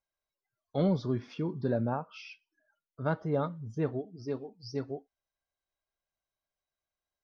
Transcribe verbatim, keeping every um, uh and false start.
onze rue Fiot de la Marche, vingt et un, zéro zéro zéro